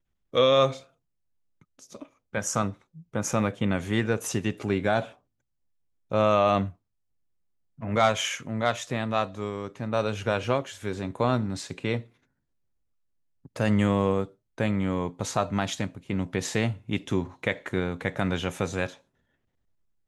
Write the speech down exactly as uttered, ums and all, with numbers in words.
Ah, só pensando, pensando aqui na vida, decidi te ligar. Ah, um gajo, um gajo tem andado, tem andado a jogar jogos de vez em quando, não sei quê. Tenho, tenho passado mais tempo aqui no P C. E tu, o que é que, o que é que andas a fazer?